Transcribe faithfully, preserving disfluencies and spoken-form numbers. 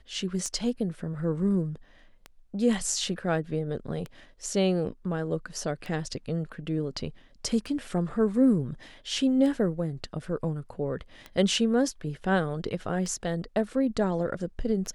She was taken from her room. Yes, she cried vehemently, seeing my look of sarcastic incredulity. Taken from her room. She never went of her own accord, and she must be found if I spend every dollar of the pittance